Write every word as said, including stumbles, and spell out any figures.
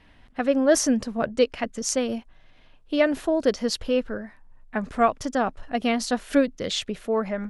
Having listened to what Dick had to say, he unfolded his paper and propped it up against a fruit dish before him.